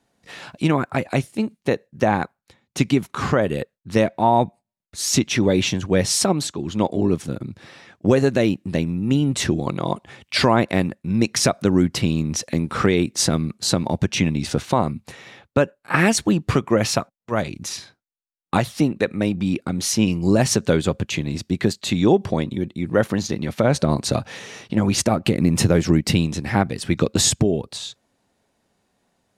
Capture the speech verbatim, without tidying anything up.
You know, I, I think that that to give credit, there are situations where some schools, not all of them, whether they, they mean to or not, try and mix up the routines and create some some opportunities for fun. But as we progress up grades, I think that maybe I'm seeing less of those opportunities because, to your point, you you referenced it in your first answer, you know, we start getting into those routines and habits. We've got the sports.